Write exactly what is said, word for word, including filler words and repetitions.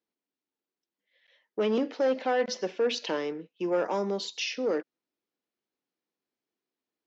When you play cards the first time, you are almost sure